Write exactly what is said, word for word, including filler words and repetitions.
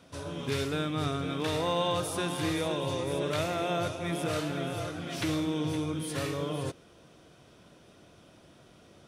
دل من واسه زیارت میزنه شور سلام